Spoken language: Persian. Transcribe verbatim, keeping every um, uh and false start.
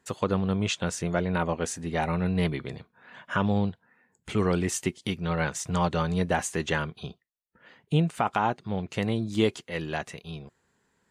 خودمون رو میشناسیم ولی نواقص دیگران رو نمیبینیم. همون pluralistic ignorance، نادانی دست جمعی. این فقط ممکنه یک علت این